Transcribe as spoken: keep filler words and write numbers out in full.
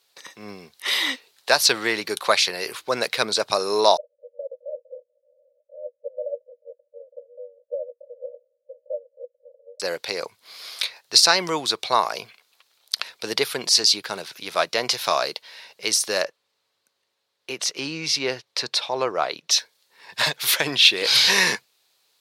Mm. That's a really good question. It's one that comes up a lot. Their appeal. The same rules apply, but the difference, as you kind of you've identified, is that it's easier to tolerate friendship